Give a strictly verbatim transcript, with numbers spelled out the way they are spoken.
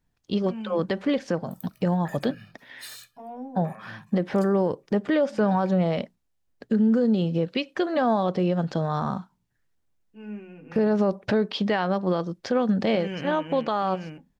이것도 음. 넷플릭스 영화- 영화거든? 어, 어. 근데 별로 넷플릭스 영화 중에 은근히 이게 B급 영화가 되게 많잖아. 음, 음, 그래서 별 기대 안 하고 나도 음, 틀었는데 음, 음, 생각보다 음.